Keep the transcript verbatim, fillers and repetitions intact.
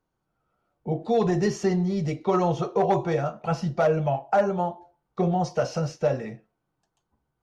Au cours des décennies, des colons européens, principalement allemands, commencent à s'installer.